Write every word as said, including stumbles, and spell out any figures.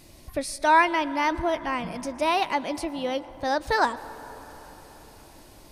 for Star ninety-nine point nine, and today I'm interviewing Philip Philip.